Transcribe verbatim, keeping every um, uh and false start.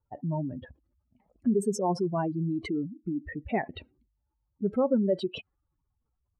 at the moment. And this is also why you need to be prepared. The problem that you